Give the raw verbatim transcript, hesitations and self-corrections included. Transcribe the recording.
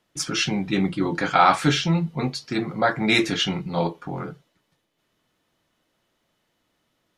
zwischen dem geographischen und dem magnetischen Nordpol.